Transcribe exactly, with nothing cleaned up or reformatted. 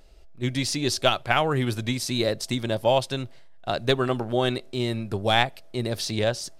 New D C is Scott Power. He was the D C at Stephen F. Austin. Uh, they were number one in the W A C in F C S